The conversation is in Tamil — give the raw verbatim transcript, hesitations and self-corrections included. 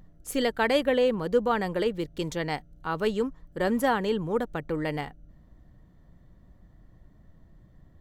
சில கடைகளே மதுபானங்களை விற்கின்றன, அவையும் ரம்ஜானில் மூடப்பட்டுள்ளன.